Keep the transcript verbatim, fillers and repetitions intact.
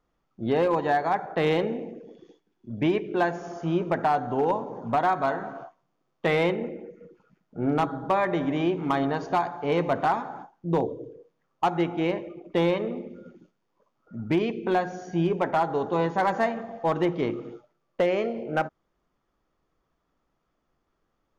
ये हो जाएगा टेन बी प्लस सी बटा दो बराबर टेन नब्बे डिग्री माइनस का ए बटा दो। अब देखिए टेन बी प्लस सी बटा दो तो ऐसा कैसा है, और देखिए टेन